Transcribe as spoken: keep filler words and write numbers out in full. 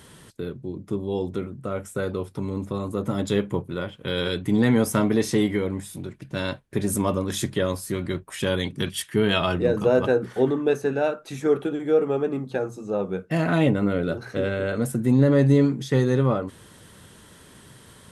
İşte bu The Walder, Dark Side of the Moon falan zaten acayip popüler. Ee, dinlemiyorsan bile şeyi görmüşsündür. Bir tane prizmadan ışık yansıyor, gökkuşağı renkleri çıkıyor ya albüm Ya kapağı. zaten onun mesela tişörtünü görmemen imkansız abi. E, aynen öyle. Ee, mesela dinlemediğim şeyleri var.